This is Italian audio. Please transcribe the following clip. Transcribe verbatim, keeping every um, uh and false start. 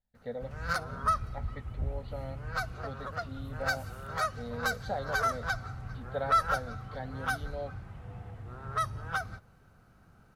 che era affettuosa, protettiva, eh, sai, no, come ti tratta il cagnolino